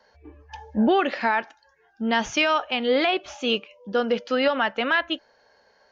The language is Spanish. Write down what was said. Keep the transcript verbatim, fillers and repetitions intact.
Burckhardt nació en Leipzig, donde estudió matemáticas